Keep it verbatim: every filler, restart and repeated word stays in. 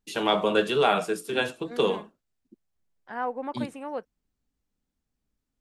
chama a banda de lá. Não sei se tu já Uhum. escutou. Ah, alguma E, coisinha ou outra.